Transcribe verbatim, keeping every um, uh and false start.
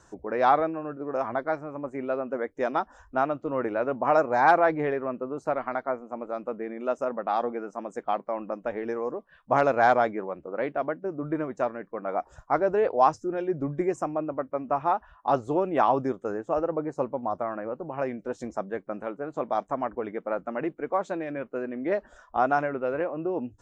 ಕೂಡ ಯಾರನ್ನು ನೋಡಿದ್ರು ಕೂಡ ಹಣಕಾಸಿನ ಸಮಸ್ಯೆ ಇಲ್ಲದಂಥ ವ್ಯಕ್ತಿಯನ್ನ ನಾನಂತೂ ನೋಡಿಲ್ಲ. ಅದು ಬಹಳ ರ್ಯಾರ್ ಆಗಿ ಹೇಳಿರುವಂಥದ್ದು, ಸರ್ ಹಣಕಾಸಿನ ಸಮಸ್ಯೆ ಅಂಥದ್ದು ಏನಿಲ್ಲ ಸರ್, ಬಟ್ ಆರೋಗ್ಯದ ಸಮಸ್ಯೆ ಕಾಡ್ತಾ ಉಂಟಂತ ಹೇಳಿರೋರು ಬಹಳ ರ್ಯಾರ್ ಆಗಿರುವಂಥದ್ದು, ರೈಟ್. ಬಟ್ ದುಡ್ಡಿನ ವಿಚಾರನ ಇಟ್ಕೊಂಡಾಗ ಹಾಗಾದರೆ ವಾಸ್ತುವಿನಲ್ಲಿ ದುಡ್ಡಿಗೆ ಸಂಬಂಧಪಟ್ಟಂತಹ ಆ ಝೋನ್ ಯಾವುದಿರ್ತದೆ, ಸೊ ಅದರ ಬಗ್ಗೆ ಸ್ವಲ್ಪ ಮಾತಾಡೋಣ ಇವತ್ತು. ಬಹಳ ಇಂಟ್ರೆಸ್ಟಿಂಗ್ ಸಬ್ಜೆಕ್ಟ್ ಅಂತ ಹೇಳ್ತಾರೆ, ಸ್ವಲ್ಪ ಅರ್ಥ ಮಾಡ್ಕೊಳ್ಳಿಕ್ಕೆ ಪ್ರಯತ್ನ ಮಾಡಿ. ಪ್ರಿಕಾಷನ್ ಏನಿರ್ತದೆ ನಿಮಗೆ ನಾನು ಹೇಳೋದಾದರೆ, ಒಂದು